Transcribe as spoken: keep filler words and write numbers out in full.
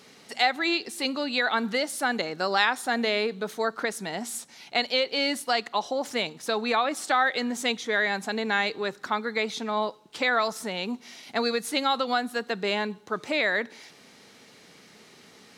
Every single year on this Sunday, the last Sunday before Christmas, and it is like a whole thing. So we always start in the sanctuary on Sunday night with congregational carol sing, and we would sing all the ones that the band prepared.